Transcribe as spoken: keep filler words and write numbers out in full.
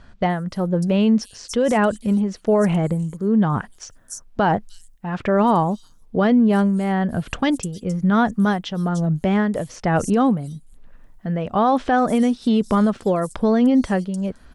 them till the veins stood out in his forehead in blue knots. But, after all, one young man of twenty is not much among a band of stout yeomen. And they all fell in a heap on the floor, pulling and tugging at